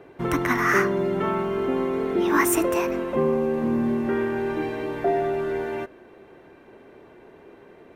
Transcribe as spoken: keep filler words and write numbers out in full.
だから言わせて。